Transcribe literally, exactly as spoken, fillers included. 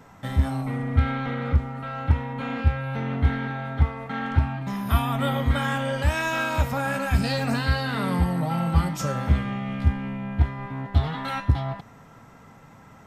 Out of my life and I head hound on my trail.